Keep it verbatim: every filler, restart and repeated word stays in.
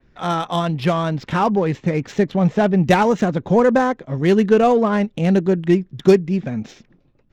uh, on John's Cowboys take. six one seven, Dallas has a quarterback, a really good O-line, and a good good defense.